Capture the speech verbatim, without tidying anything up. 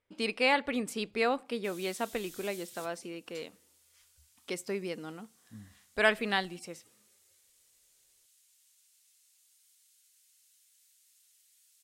Decir que al principio que yo vi esa película yo estaba así de que, ¿qué estoy viendo, no? Mm. Pero al final dices...